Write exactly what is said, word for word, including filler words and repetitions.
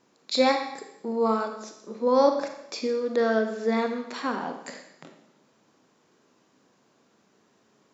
Jack was walked to the theme park.